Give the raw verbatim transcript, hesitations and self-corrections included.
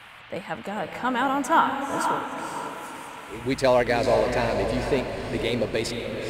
They have got to come out on top this week. We tell our guys all the time, if you think the game of baseball